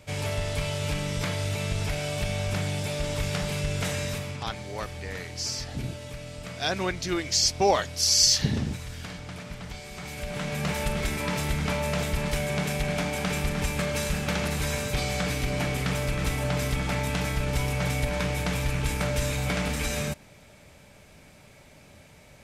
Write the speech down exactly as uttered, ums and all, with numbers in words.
On warm days. And when doing sports.